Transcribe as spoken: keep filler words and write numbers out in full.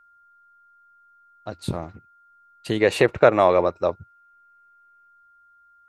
अच्छा, ठीक है, शिफ्ट करना होगा मतलब।